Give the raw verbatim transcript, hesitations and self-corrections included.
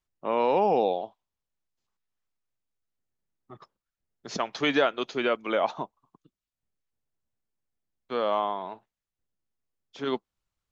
哦，想推荐都推荐不了。对啊，这个。